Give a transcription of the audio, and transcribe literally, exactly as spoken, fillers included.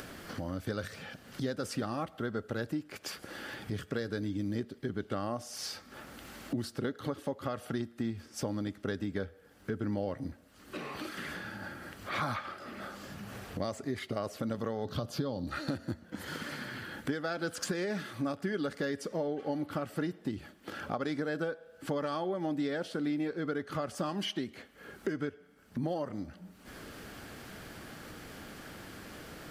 wo man vielleicht jedes Jahr darüber predigt. Ich predige nicht über das ausdrücklich von Karfreitag, sondern ich predige über morgen. Ha, was ist das für eine Provokation? Ihr werdet es sehen, natürlich geht es auch um Karfreitag. Aber ich rede vor allem und in erster Linie über den Karsamstag, über morgen.